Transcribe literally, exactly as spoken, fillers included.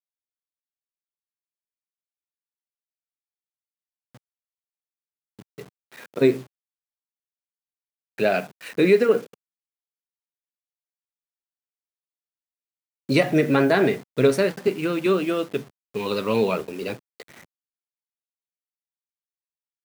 Oye, claro. Pero yo tengo, ya, me, mándame. Pero sabes que yo, yo, yo te, como que te propongo algo, mira.